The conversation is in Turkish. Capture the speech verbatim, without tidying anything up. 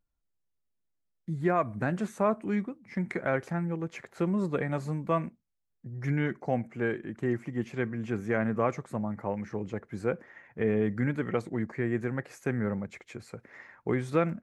Ya bence saat uygun çünkü erken yola çıktığımızda en azından günü komple keyifli geçirebileceğiz. Yani daha çok zaman kalmış olacak bize. Ee, günü de biraz uykuya yedirmek istemiyorum açıkçası. O yüzden